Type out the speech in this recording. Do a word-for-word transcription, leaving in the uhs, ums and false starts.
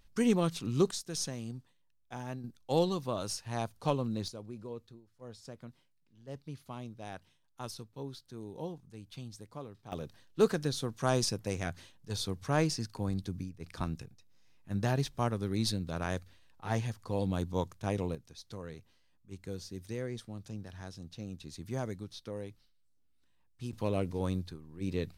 pretty much looks the same, and all of us have columnists that we go to for a second. Let me find that, as opposed to, oh, they changed the color palette. Look at the surprise that they have. The surprise is going to be the content. And that is part of the reason that I've, I have called my book, titled it The Story, because if there is one thing that hasn't changed, is if you have a good story, people are going to read it